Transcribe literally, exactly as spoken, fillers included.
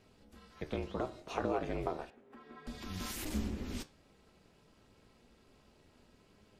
इथून पुढं फाडू अर्जुन बघा.